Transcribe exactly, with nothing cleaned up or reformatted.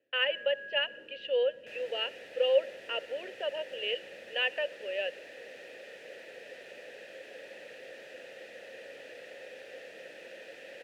आई बच्चा, किशोर, युवा, प्रौढ़ आ बूढ़ सभक लेल नाटक होयत।